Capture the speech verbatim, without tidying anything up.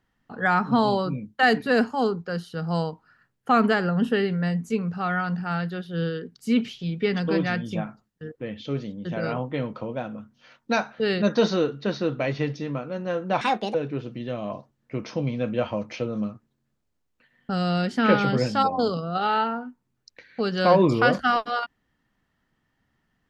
然后嗯嗯嗯在最后的时候放在冷水里面浸泡，让它就是鸡皮变得收更加紧紧一下，实。对，收紧一下，然是的，后更有口感嘛。那那对。这是这是白切鸡嘛？那那那还有别的就是比较就出名的比较好吃的吗？呃，确实不像是很多。烧鹅啊，或者烧鹅，叉烧啊，